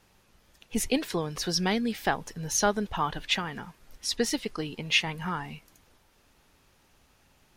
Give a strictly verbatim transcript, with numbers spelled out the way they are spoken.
His influence was mainly felt in the southern part of China, specifically in Shanghai.